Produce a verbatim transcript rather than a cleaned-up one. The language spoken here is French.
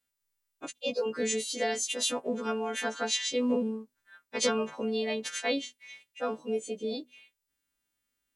Et donc je suis dans la situation où vraiment je suis en train de chercher mon, on va dire mon premier nine to five, genre mon premier C D I.